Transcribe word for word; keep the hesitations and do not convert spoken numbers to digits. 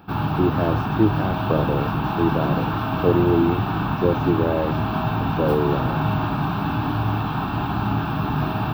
He has two half-brothers and three daughters, Cody Lee, Josie Ray, and Zoe Ray.